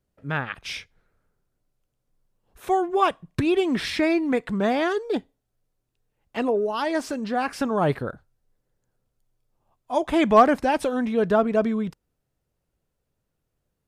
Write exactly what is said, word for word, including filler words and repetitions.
match. For what? Beating Shane McMahon? And Elias and Jackson Riker. Okay, bud, if that's earned you a W W E